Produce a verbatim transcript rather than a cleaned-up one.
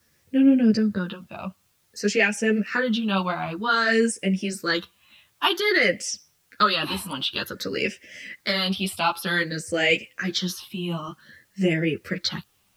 no, no, no, don't go, don't go. So she asked him, how did you know where I was? And he's like, I didn't. Oh, yeah, this is when she gets up to leave. And he stops her and is like, I just feel very protected.